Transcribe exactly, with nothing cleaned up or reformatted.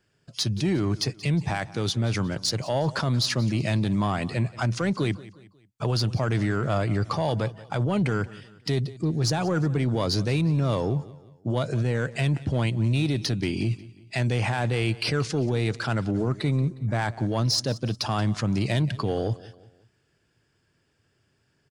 to do to impact those measurements. It all comes from the end in mind. And, and frankly, I wasn't part of your uh, your call, but I wonder, did was that where everybody was? Did they know what their endpoint needed to be, and they had a careful way of kind of working back one step at a time from the end goal